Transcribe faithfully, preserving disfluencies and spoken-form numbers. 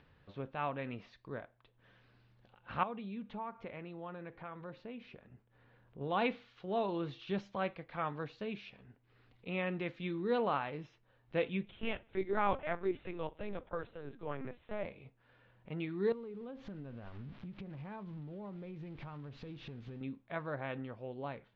without any script. How do you talk to anyone in a conversation? Life flows just like a conversation. And if you realize that you can't figure out every single thing a person is going to say, and you really listen to them, you can have more amazing conversations than you ever had in your whole life.